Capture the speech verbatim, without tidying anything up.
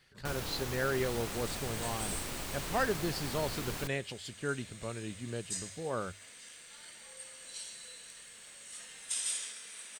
kind of scenario of what's going on. And part of this is also the financial security component, as you mentioned before.